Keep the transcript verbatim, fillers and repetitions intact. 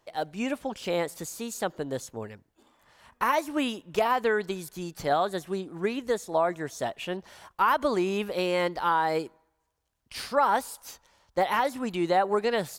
a beautiful chance to see something this morning. As we gather these details, as we read this larger section, I believe and I trust that as we do that, we're going to